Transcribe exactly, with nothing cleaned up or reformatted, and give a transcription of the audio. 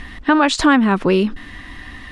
How much time have we?